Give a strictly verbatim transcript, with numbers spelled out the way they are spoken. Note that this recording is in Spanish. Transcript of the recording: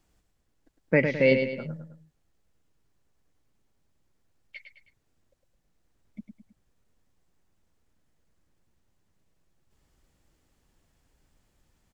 Perfecto.